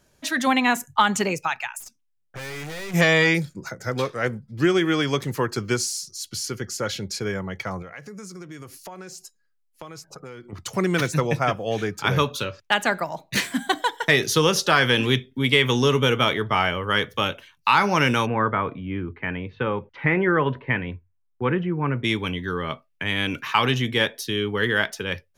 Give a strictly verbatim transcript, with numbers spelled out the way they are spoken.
for joining us on today's podcast. Hey, hey, hey. I look, I'm really, really looking forward to this specific session today on my calendar. I think this is going to be the funnest, funnest uh, twenty minutes that we'll have all day today. I hope so. That's our goal. Hey, so let's dive in. We we gave a little bit about your bio, right? But I want to know more about you, Kenny. So ten-year-old Kenny, what did you want to be when you grew up? And how did you get to where you're at today?